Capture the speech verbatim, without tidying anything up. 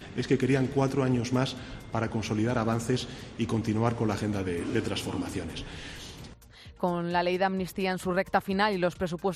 es que querían cuatro años más para consolidar avances y continuar con la agenda de, de transformaciones. Con la ley de amnistía en su recta final y los presupuestos